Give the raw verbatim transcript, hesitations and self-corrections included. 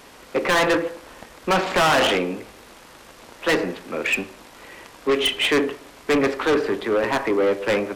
a kind of massaging, pleasant motion, which should bring us closer to a happy way of playing the